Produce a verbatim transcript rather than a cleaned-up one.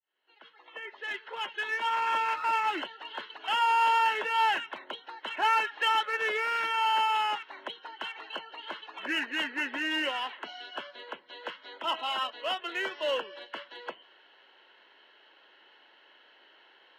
Unbelievable.